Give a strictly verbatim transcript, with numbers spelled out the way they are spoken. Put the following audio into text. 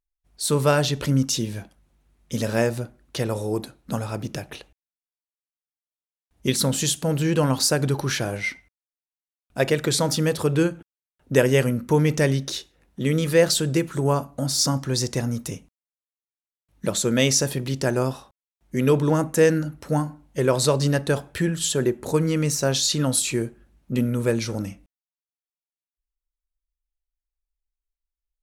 Sauvage et primitive, ils rêvent qu'elle rôde dans leur habitacle. Ils sont suspendus dans leur sac de couchage. À quelques centimètres d'eux, derrière une peau métallique, l'univers se déploie en simples éternités. Leur sommeil s'affaiblit alors, une aube lointaine pointe et leurs ordinateurs pulsent les premiers messages silencieux d'une nouvelle journée.